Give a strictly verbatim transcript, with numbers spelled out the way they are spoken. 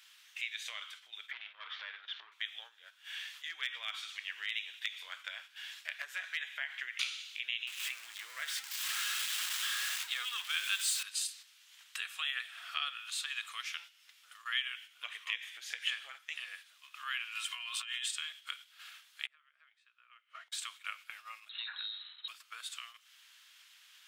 he decided to pull the pin. He might have stayed in the sport a bit longer. You wear glasses when you're reading and things like that. Has that been a factor in, in anything with your racing? Yeah, a little bit. It's it's definitely harder to see the cushion, read it. Like a depth perception yeah, kind of thing? Yeah, read it as well as I used to. But I mean, having said that, I can still get up there and run with the best of them.